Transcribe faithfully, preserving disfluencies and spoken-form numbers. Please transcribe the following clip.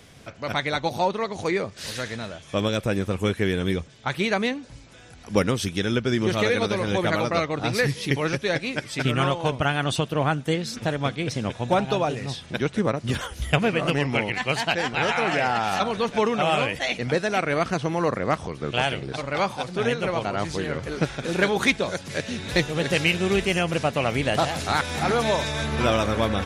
Para que la coja otro, la cojo yo. O sea que nada. Juanma Castaño, hasta el jueves que viene, amigo. ¿Aquí también? Bueno, si quieres le pedimos a la que nos dejen el camarote. A comprar al Corte Inglés. Sí. Si por eso estoy aquí. Si, si no, no nos compran a nosotros antes, estaremos aquí. Si nos compran ¿Cuánto antes, vales? No. Yo estoy barato. Yo, yo me vendo por cualquier cosa. Nosotros ya... Estamos dos por uno, ¿no? En vez de las rebajas, somos los rebajos del Corte Inglés. Los rebajos. Tú eres el rebajo, sí, señor. El, el rebujito. veinte mil duros y tiene hombre para toda la vida ya. Hasta luego. Un abrazo, Juanma.